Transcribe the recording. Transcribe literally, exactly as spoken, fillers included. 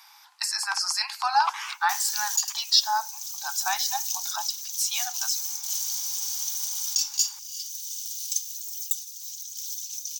Es ist also sinnvoller, einzelne Mitgliedstaaten unterzeichnen und ratifizieren das